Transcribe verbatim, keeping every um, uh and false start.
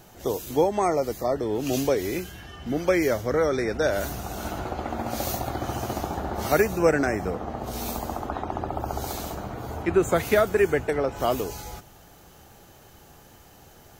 ಗೋಮಾಳದ ಕಾಡು ಮುಂಬೈ ಮುಂಬಯಿಯ ಹೊರವಲಯದ ಹರಿದ್ವರ್ಣ ಇದು ಇದು ಸಹ್ಯಾದ್ರಿ ಬೆಟ್ಟಗಳ ಸಾಲು.